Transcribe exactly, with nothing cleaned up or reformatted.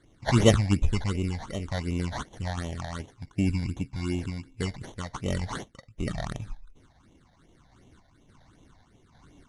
Die Sachen wie Protagonist, Antagonist, ja, ja, Guten und die Bösen, das ist das, ja, ja.